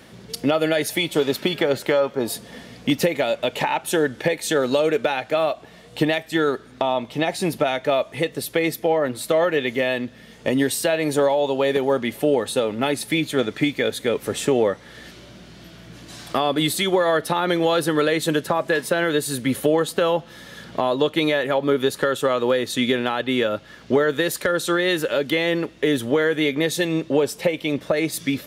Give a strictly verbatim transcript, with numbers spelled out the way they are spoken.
Another nice feature of this Picoscope is you take a, a captured picture, load it back up, connect your um, connections back up, hit the space bar and start it again, and your settings are all the way they were before. So nice feature of the Picoscope for sure. Uh, but you see where our timing was in relation to top dead center. This is before still. Uh, looking at, I'll move this cursor out of the way so you get an idea. Where this cursor is, again, is where the ignition was taking place before.